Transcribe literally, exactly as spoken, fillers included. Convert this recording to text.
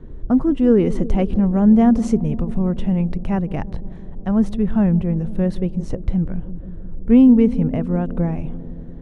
Uncle Julius had taken a run down to Sydney before returning to Kattegat, and was to be home during the first week in September, bringing with him Everard Grey.